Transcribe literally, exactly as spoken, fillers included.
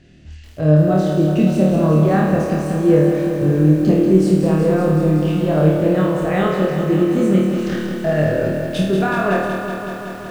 Euh, moi, je fais que du satin haut de gamme parce que c'est euh, une qualité supérieure du cuir italien, on ne sait rien, tu vois, je dis des bêtises, mais euh, tu peux pas, voilà,